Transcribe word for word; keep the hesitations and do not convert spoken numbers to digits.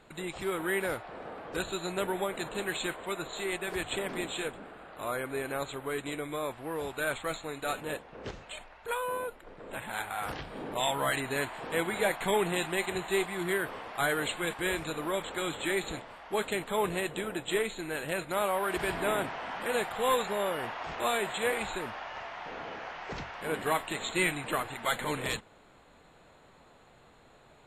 D Q Arena. This is the number one contendership for the C A W Championship. I am the announcer Wade Needham of World Wrestling dot net. Blog. Alrighty then, and we got Conehead making his debut here. Irish whip in, to the ropes goes Jason. What can Conehead do to Jason that has not already been done? And a clothesline by Jason. And a dropkick, standing dropkick by Conehead.